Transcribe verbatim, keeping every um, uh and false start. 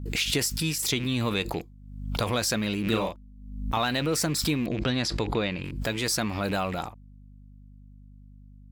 Štěstí středního věku. Tohle se mi líbilo, ale nebyl jsem s tím úplně spokojený, takže jsem hledal dál.